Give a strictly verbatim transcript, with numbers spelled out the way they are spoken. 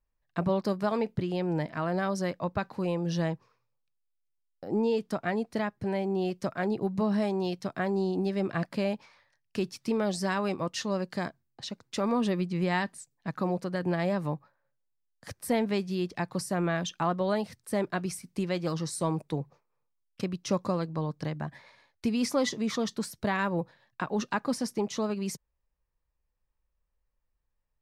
A bolo to veľmi príjemné, ale naozaj opakujem, že nie je to ani trápne, nie je to ani ubohé, nie je to ani neviem aké. Keď ty máš záujem od človeka, však čo môže byť viac, ako mu to dať najavo? Chcem vedieť, ako sa máš, alebo len chcem, aby si ty vedel, že som tu. Keby čokoľvek bolo treba. Ty vyšleš, vyšleš tú správu a už ako sa s tým človek vyspí,